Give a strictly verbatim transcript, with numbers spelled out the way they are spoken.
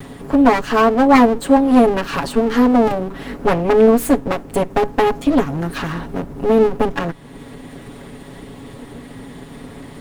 คุณหมอคะเมื่อวานช่วงเย็นนะคะช่วงห้าโมงเหมือนมันรู้สึกแบบเจ็บแป๊บๆที่หลังนะคะแบบไม่รู้เป็นอะไร